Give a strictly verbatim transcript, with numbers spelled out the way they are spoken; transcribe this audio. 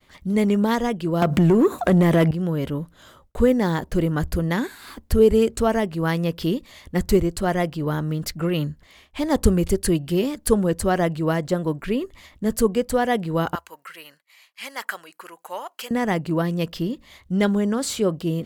na nĩ ma rangi wa blue na rangi mwerũ. Kwĩna tũrĩma tũna, twĩrĩ twa rangi wa nyeki na twĩrĩ twa rangi wa mint green. Hena tũmĩtĩ tũingĩ, tũmwe twa rangi wa jungle green na tũngĩ twa rangi wa apple green. Hena kamũikũrũko kena rangi wa nyeki na mwena ũcio ũngĩ